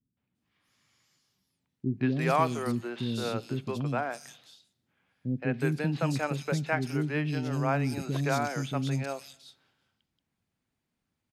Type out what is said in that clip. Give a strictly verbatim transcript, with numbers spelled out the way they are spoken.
is the author of this uh, this book of Acts. And if there'd been some kind of spectacular vision or writing in the sky or something else,